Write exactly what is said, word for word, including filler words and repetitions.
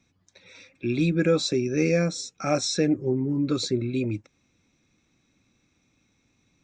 Libros e ideas hacen un mundo sin límites.